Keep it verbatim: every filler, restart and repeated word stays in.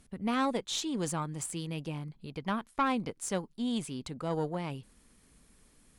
But now that she was on the scene again, he did not find it so easy to go away.